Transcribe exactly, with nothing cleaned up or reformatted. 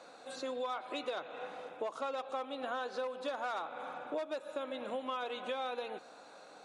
نفس واحدة وخلق منها زوجها وبث منهما رجالا